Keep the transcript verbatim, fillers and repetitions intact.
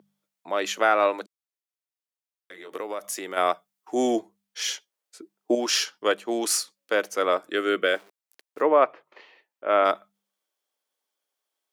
ma is vállalom, hogy a legjobb rovat címe a hús, hús vagy húsz perccel a jövőbe rovat.